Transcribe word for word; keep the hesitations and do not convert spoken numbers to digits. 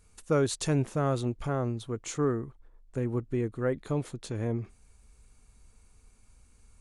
If those ten thousand pounds were true, they would be a great comfort to him.